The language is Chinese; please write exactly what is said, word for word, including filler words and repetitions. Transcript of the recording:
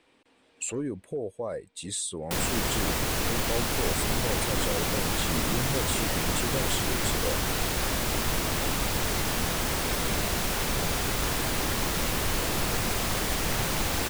所有破坏及死亡数字都包括风暴插销弹及烟害气瓶阶段时的资料。